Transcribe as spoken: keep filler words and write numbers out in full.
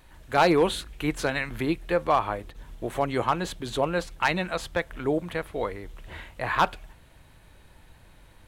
Gaius geht seinen Weg der Wahrheit, wovon Johannes besonders einen Aspekt lobend hervorhebt. Er hat